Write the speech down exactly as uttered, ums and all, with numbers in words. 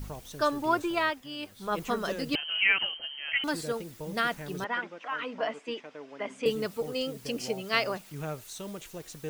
ꯀꯝꯕꯣꯗꯤꯌꯥꯒꯤ ꯃꯐꯝ ꯑꯗꯨꯒꯤ ꯑꯃꯁꯨꯡ ꯅꯥꯠꯀꯤ ꯃꯔꯥꯡ ꯀꯥꯏꯕ ꯑꯁꯤ ꯇꯁꯦꯡꯅ ꯄꯨꯛꯅꯤꯡ ꯆꯤꯡꯁꯤꯟꯅꯤꯡꯉꯥꯏ ꯑꯣꯏ꯫